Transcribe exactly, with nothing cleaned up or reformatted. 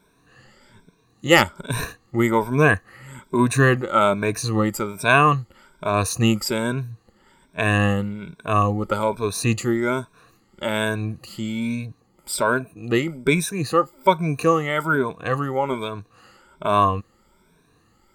Yeah, we go from there. Uhtred uh, makes his way to the town, uh, sneaks in, and uh, with the help of Citria, and he start. They basically start fucking killing every every one of them. Um,